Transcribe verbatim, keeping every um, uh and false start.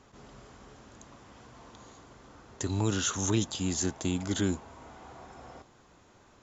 ты можешь выйти из этой игры